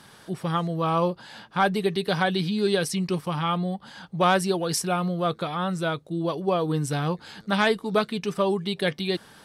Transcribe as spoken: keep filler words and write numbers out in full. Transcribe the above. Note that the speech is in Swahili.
ufahamu wao. Hadi katika hali hiyo ya sintofahamu, baadhi ya waislamu wakaanza kuwaua wenzao, na haikubaki tofauti katika